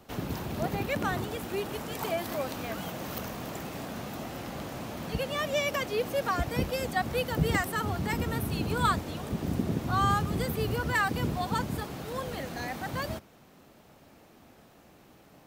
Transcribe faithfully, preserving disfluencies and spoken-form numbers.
वो देखिए पानी की स्पीड कितनी तेज हो रही है। लेकिन यार ये एक अजीब सी बात है कि जब भी कभी ऐसा होता है कि मैं सीवीओ आती हूँ और मुझे सीवीओ पे आके बहुत सुकून मिलता है, पता नहीं